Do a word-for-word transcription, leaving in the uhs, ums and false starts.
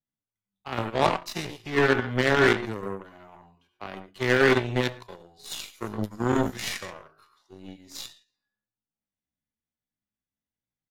I Want to Hear Merry-Go-Round by Gary Nichols from Groove Shark, please.